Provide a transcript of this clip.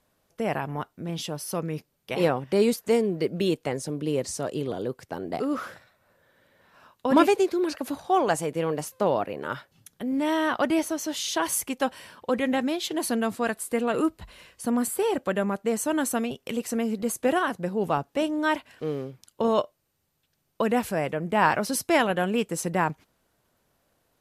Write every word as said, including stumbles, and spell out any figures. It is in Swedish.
irriterar människor så mycket. Ja, det är just den biten som blir så illaluktande. Usch. Och man det... vet inte hur man ska förhålla sig till de där storyna. Nej, och det är så, så sjaskigt. Och, och de där människorna som de får att ställa upp, så man ser på dem att det är sådana som är, liksom är i desperat behov av pengar. Mm. Och, och därför är de där. Och så spelar de lite sådär